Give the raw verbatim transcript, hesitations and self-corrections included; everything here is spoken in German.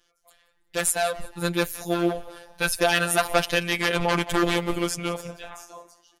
Deshalb sind wir froh, dass wir eine Sachverständige im Auditorium begrüßen dürfen.